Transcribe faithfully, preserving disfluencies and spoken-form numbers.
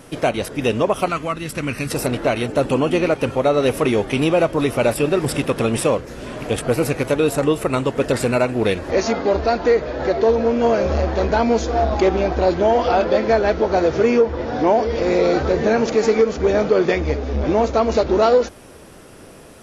Sanitarias piden no bajar la guardia esta emergencia sanitaria en tanto no llegue la temporada de frío que inhibe la proliferación del mosquito transmisor. Lo expresa el secretario de Salud, Fernando Petersen Aranguren. Es importante que todo el mundo entendamos que mientras no venga la época de frío, no eh, tendremos que seguirnos cuidando del dengue. No estamos saturados.